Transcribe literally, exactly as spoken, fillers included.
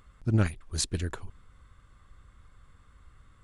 The night was bitter cold.